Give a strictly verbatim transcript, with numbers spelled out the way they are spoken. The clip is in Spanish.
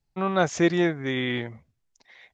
una serie de